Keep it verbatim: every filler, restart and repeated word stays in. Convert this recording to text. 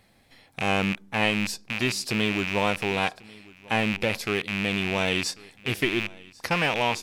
Um, and this to me would rival that and better it in many ways. If it had come out last